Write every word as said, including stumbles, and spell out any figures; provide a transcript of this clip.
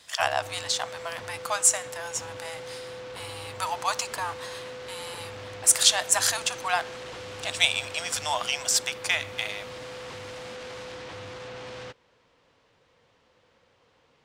בכלל להביא לשם בקול סנטרס וברובוטיקה. אז כך שזה אחריות של כולנו. כן, תשמעי, אם יבנו ערים מספיק...